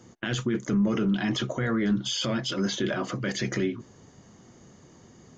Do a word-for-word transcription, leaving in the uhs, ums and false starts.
As with the modern antiquarian, sites are listed alphabetically.